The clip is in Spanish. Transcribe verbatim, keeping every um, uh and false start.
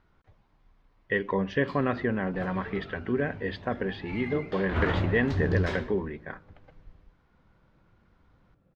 El Consejo Nacional de la Magistratura está presidido por el Presidente de la República.